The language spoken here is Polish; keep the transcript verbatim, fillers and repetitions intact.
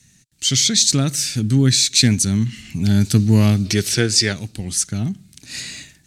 Przez sześć lat byłeś księdzem, to była diecezja opolska.